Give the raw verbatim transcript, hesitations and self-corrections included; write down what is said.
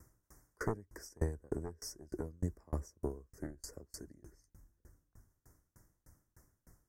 Critics say that this is only possible through subsidies.